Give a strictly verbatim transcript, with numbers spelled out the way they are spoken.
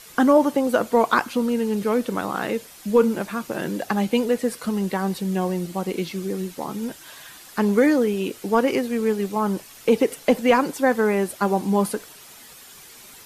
And all the things that have brought actual meaning and joy to my life wouldn't have happened. And I think this is coming down to knowing what it is you really want. And really, what it is we really want, if it's if the answer ever is, I want more success,